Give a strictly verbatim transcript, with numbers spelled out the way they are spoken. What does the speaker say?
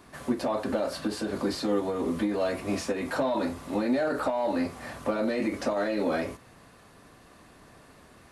We talked about specifically sort of what it would be like, and he said he'd call me. Well, he never called me, but I made the guitar anyway.